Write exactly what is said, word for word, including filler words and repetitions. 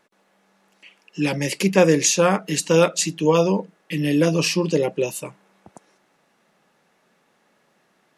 La mezquita del Shah está situado en el lado sur de la plaza.